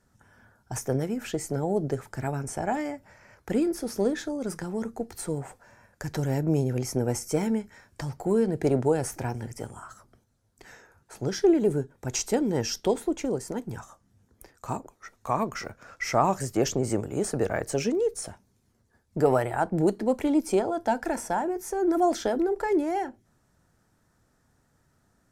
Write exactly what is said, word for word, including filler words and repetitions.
Остановившись на отдых в караван-сарае, принц услышал разговоры купцов, которые обменивались новостями, толкуя наперебой о странных делах. «Слышали ли вы, почтенные, что случилось на днях? Как же, как же, шах здешней земли собирается жениться. Говорят, будто бы прилетела та красавица на волшебном коне».